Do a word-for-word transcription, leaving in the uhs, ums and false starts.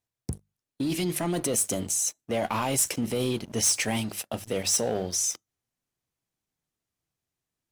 Even from a distance, their eyes conveyed the strength of their souls.